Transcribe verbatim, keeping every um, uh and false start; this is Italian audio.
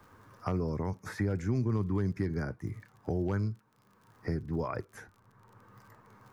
A loro si aggiungono due impiegati, Owen e Dwight.